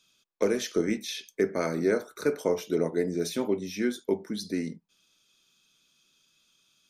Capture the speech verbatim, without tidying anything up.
Olešković est par ailleurs très proche de l'organisation religieuse Opus Dei.